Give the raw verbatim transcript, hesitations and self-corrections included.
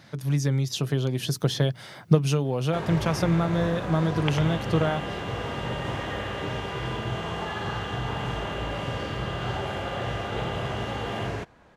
w Lidze Mistrzów, jeżeli wszystko się dobrze ułoży, a tymczasem mamy, mamy drużynę, która